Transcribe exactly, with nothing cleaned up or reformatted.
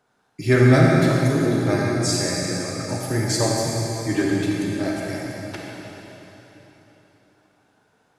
He remembered what the old man had said about offering something you didn't eat that day.